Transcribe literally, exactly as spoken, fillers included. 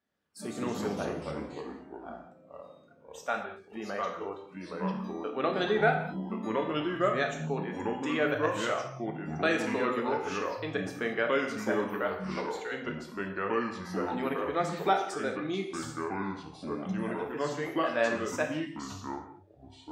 So you can also play uh, standard V major chord. But we're not going to do that. But we're not going to do that. The actual chord is D over F sharp. Play this chord with your index finger, seventh fret, top string. Index finger. And you want to keep it nice and flat so that it mutes. And you want to keep it nice and flat. And then second.